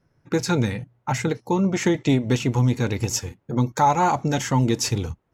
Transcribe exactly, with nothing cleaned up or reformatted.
পেছনে আসলে কোন বিষয়টি বেশি ভূমিকা রেখেছে এবং কারা আপনার সঙ্গে ছিল?